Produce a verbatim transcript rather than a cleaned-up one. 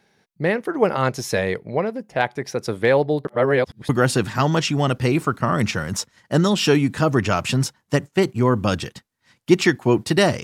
Manfred went on to say, one of the tactics that's available to Progressive how much you want to pay for car insurance, and they'll show you coverage options that fit your budget. Get your quote today